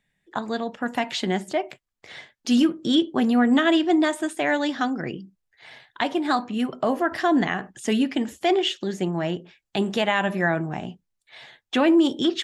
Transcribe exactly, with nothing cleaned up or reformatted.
a little perfectionistic? Do you eat when you are not even necessarily hungry? I can help you overcome that so you can finish losing weight and get out of your own way. Join me each